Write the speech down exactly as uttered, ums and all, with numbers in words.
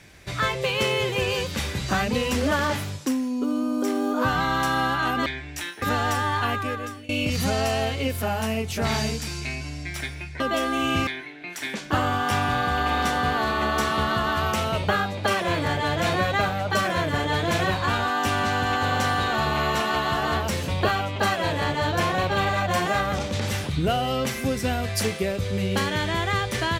I believe I'm in love. Ooh, I'm in love. I couldn't leave her if I tried. I believe. Love was out to get me.